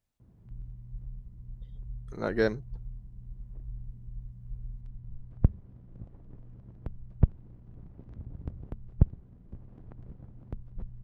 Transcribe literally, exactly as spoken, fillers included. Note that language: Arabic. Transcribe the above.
لا جامد.